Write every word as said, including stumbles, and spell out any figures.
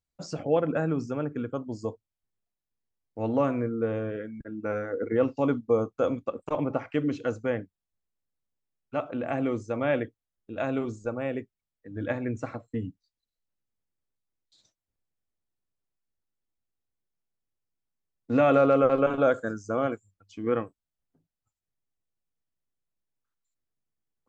نفس حوار الاهلي والزمالك اللي فات بالظبط. والله ان ال ان ال الريال طالب طقم طقم تحكيم مش اسباني. لا، الاهلي والزمالك. الاهلي والزمالك اللي الاهلي انسحب فيه. لا لا لا لا لا لا، كان الزمالك ما كانش بيراميدز.